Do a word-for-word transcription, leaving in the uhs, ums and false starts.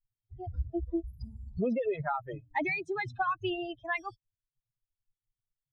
Yeah, coffee, please. Who's getting me a coffee? I drank too much coffee. Can I go?